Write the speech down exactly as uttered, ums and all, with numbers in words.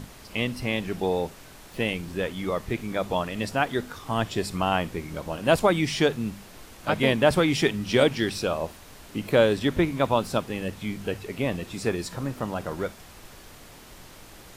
intangible things that you are picking up on, and it's not your conscious mind picking up on it. And that's why you shouldn't, again, that's why you shouldn't judge yourself, because you're picking up on something that you, that again, that you said is coming from like a rip.